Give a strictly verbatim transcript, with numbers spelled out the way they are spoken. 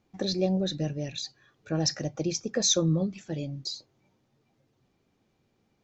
altres llengües berbers, però les característiques són molt diferents.